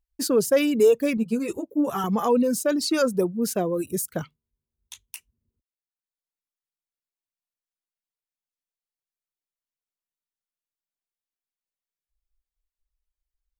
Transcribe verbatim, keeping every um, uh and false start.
sosai da ya kai digiri uku a ma'aunin Celsius da busawar iska.